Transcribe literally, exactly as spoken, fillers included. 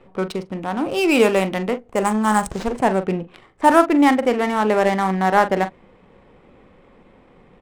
Upload చేస్తుంటాను. ఈ వీడియోలో ఏంటంటే తెలంగాణ స్పెషల్ సర్వపిండి. సర్వపిండి అంటే తెలియని వాళ్ళు ఎవరైనా ఉన్నారా? తెల